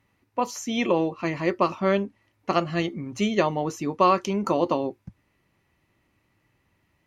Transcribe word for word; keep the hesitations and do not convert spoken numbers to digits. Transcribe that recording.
北思路係喺八鄉，但係唔知有無小巴經嗰度